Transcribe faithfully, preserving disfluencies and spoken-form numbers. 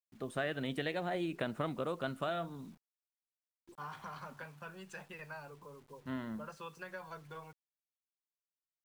तो शायद नहीं चलेगा भाई, कंफर्म करो कंफर्म। हाँ हाँ कंफर्म ही चाहिए ना, रुको रुको, हम्म। बड़ा सोचने का वक्त दो मुझे।